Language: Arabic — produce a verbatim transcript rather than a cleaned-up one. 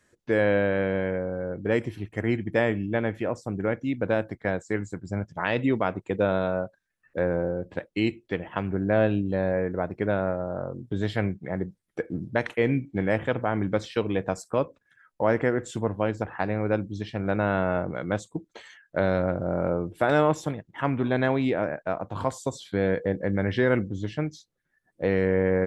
آه، بدايتي في الكارير بتاعي اللي انا فيه اصلا دلوقتي، بدات كسيلز ريبريزنتيف عادي، وبعد كده آه، اترقيت الحمد لله، اللي بعد كده بوزيشن يعني باك اند من الاخر، بعمل بس شغل تاسكات. وبعد كده بقيت سوبرفايزر حاليا، وده البوزيشن اللي انا ماسكه. آه، فانا اصلا يعني الحمد لله ناوي اتخصص في المانجيرال بوزيشنز،